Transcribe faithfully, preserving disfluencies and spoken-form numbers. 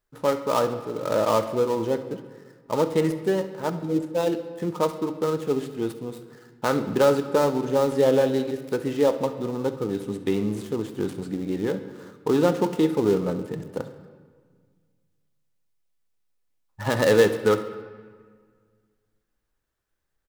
farklı ayrıntı artıları olacaktır. Ama teniste hem bireysel tüm kas gruplarını çalıştırıyorsunuz, hem birazcık daha vuracağınız yerlerle ilgili strateji yapmak durumunda kalıyorsunuz, beyninizi çalıştırıyorsunuz gibi geliyor. O yüzden çok keyif alıyorum ben de tenisten. Evet, dört.